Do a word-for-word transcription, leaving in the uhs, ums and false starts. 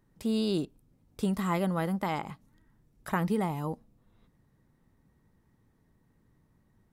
ที่ทิ้งท้ายกันไว้ตั้งแต่ครั้งที่แล้ว